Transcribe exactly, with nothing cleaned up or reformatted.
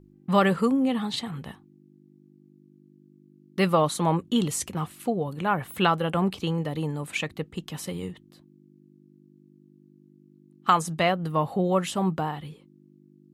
Var det hunger han kände? Det var som om ilskna fåglar fladdrade omkring där inne och försökte picka sig ut. Hans bädd var hård som berg.